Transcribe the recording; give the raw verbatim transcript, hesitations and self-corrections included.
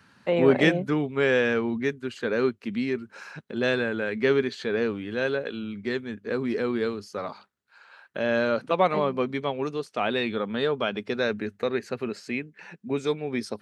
أيوه، أيوه. وجدّه م وجدّه الشرقاوي الكبير، لا، لا، لأ، جابر الشرقاوي، لا، لأ، الجامد أوي، أوي، أوي الصراحة. آآ طبعًا هو ب أيوه. بيبقى مولود وسط عائلة إجرامية وبعد كده بيضطر يسافر الصين، جوز أمه بيسف